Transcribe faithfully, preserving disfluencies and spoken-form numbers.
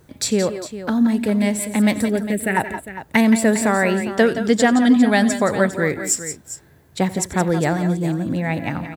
Two. Oh my goodness, I meant to look this up. I am so sorry. The, the gentleman who runs Fort Worth Roots. Jeff is probably yelling his name at me right now.